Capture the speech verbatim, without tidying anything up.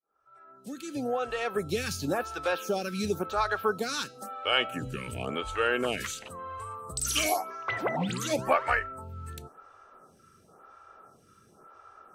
We're giving one to every guest, and that's the best shot of you the photographer got. Thank you, Gohan. That's very nice. Oh, but my...